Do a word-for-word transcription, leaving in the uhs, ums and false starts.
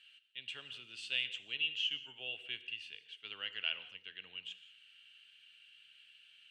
in terms of the Saints winning Super Bowl fifty-six. For the record, I don't think they're going to win